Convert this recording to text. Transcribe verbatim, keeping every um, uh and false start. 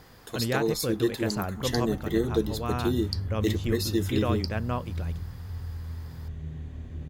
อนุญาตให้เปิดดูเอกสารพร้อมๆกันก่อนนะครับเพราะว่าเรามีคิวอื่นที่รออยู่ด้านนอกอีกหลาย